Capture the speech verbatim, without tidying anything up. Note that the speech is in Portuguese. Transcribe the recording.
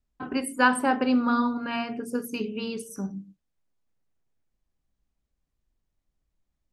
precisasse abrir mão, né, do seu serviço.